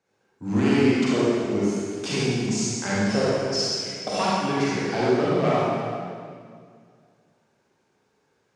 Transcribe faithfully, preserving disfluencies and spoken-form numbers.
really talking with kings and prophets. Quite literally, I remember